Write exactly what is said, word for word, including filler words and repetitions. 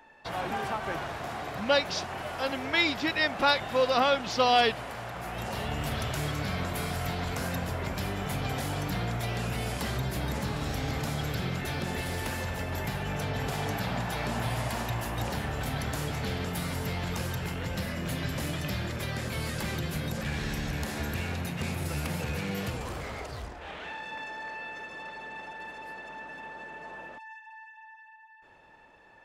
Makes an immediate impact for the home side.